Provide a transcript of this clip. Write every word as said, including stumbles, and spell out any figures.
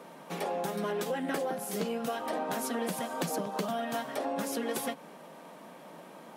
Amaluena waziva, masulese usogola, masulese